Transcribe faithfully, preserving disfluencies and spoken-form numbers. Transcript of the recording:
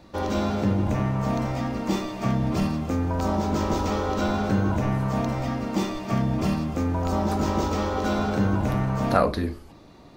That'll do.